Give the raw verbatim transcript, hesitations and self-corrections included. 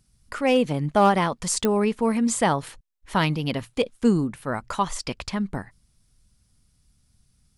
Craven thought out the story for himself, finding it a fit food for a caustic temper.